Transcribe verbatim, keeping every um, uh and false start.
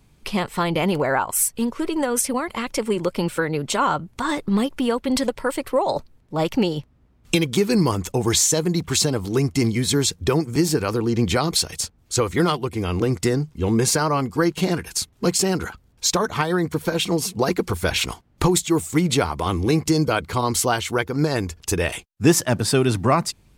Can't find anywhere else, including those who aren't actively looking for a new job, but might be open to the perfect role, like me. In a given month, over seventy percent of LinkedIn users don't visit other leading job sites. So if you're not looking on LinkedIn, you'll miss out on great candidates, like Sandra. Start hiring professionals like a professional. Post your free job on linkedin dot com slash recommend today. This episode is brought to you